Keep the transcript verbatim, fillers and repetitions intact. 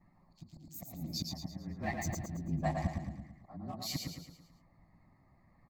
Regret to be back. I'm not sure.